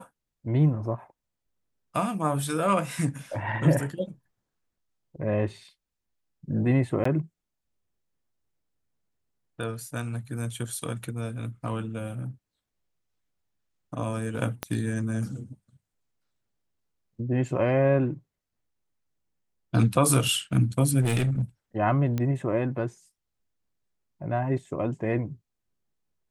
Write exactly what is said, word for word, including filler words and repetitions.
مينا صح. اه ما مش ده. افتكرت. ماشي، اديني سؤال. طب استنى كده نشوف سؤال كده نحاول. اه يا رقبتي انا. اديني سؤال. انتظر انتظر يا ابني. يا عم اديني سؤال بس، انا عايز سؤال تاني.